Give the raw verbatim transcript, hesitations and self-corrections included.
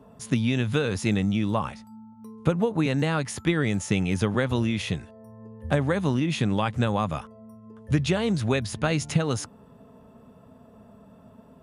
the universe in a new light. But what we are now experiencing is a revolution. A revolution like no other. The James Webb Space Telescope